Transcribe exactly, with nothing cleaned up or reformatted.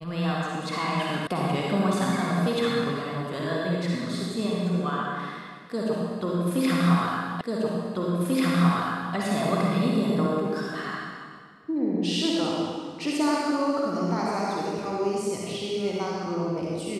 因为要出差，感觉跟我想象的非常不一样。我觉得那个城市建筑啊，各种都非常好啊，各种都非常好啊，而且我感觉一点都不可怕。嗯，是的，芝加哥可能大家觉得它危险，是因为那个美剧